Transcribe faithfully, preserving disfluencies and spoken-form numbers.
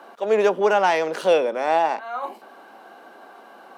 ก็ไม่รู้จะพูดอะไรมันเขินนะ